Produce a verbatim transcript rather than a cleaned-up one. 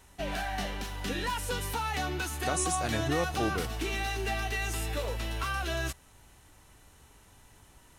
Das ist eine Hörprobe.